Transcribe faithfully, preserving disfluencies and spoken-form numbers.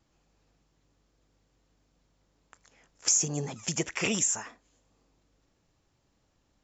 все ненавидят криса